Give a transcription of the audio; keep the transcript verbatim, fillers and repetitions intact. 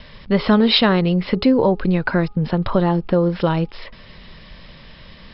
The sun is shining, so do open your curtains and put out those lights.